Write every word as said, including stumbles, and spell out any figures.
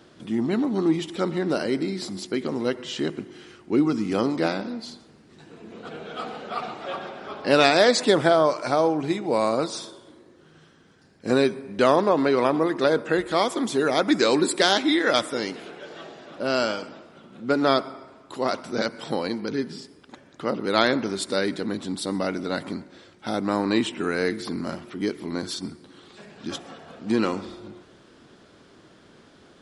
Do you remember when we used to come here in the eighties and speak on the lectureship and we were the young guys? And I asked him how, how old he was. And it dawned on me, well, I'm really glad Perry Cotham's here. I'd be the oldest guy here, I think. Uh, but not quite to that point, but it's quite a bit. I am to the stage. I mentioned somebody that I can hide my own Easter eggs in my forgetfulness and just, you know,